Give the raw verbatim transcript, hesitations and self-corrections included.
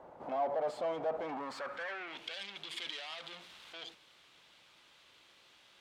na Operação Independência até o término do feriado, por